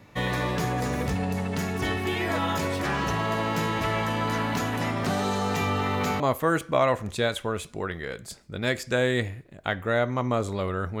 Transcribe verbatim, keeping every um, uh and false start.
My first bottle from Chatsworth Sporting Goods. The next day, I grabbed my muzzleloader, went